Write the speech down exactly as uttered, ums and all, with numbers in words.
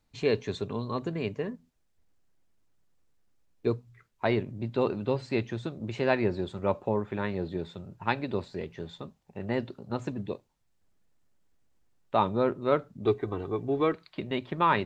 şey açıyorsun. Onun adı neydi? Yok. Hayır. Bir do- dosya açıyorsun. Bir şeyler yazıyorsun. Rapor falan yazıyorsun. Hangi dosya açıyorsun? E, ne nasıl bir do- Tamam, Word, Word dokümanı. Bu Word ki- ne, kime ait?